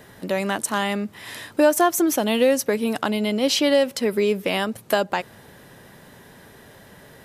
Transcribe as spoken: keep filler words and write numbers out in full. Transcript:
During that time, we also have some senators working on an initiative to revamp the bike